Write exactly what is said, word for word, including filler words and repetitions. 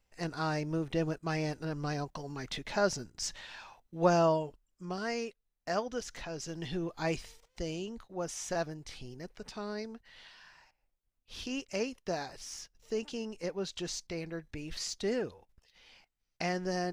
and I moved in with my aunt and my uncle and my two cousins. Well, my eldest cousin, who I think was seventeen at the time, he ate this thinking it was just standard beef stew. And then